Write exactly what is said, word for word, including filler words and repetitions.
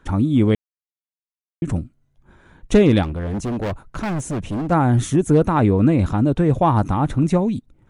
常意味中。这两个人经过看似平淡实则大有内涵的对话达成交易，